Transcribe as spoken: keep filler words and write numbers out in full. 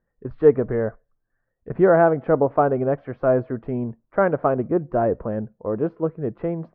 It's Jacob here. If you are having trouble finding an exercise routine, trying to find a good diet plan, or just looking to change